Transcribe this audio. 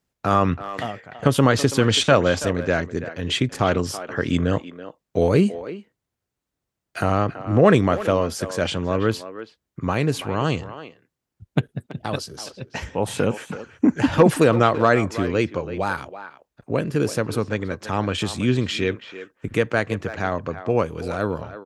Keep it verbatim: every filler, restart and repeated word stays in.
Um, oh, okay. Comes from my comes sister my Michelle, last name redacted, redacted, and she titles her email, her email Oi? Uh, uh, morning, morning, my fellow succession, succession lovers, lovers, minus, minus Ryan. Ryan. That was his bullshit. Hopefully, I'm not writing too late, but wow. I went into this episode thinking that Tom was just using Shiv to get back into power, but boy, was I wrong.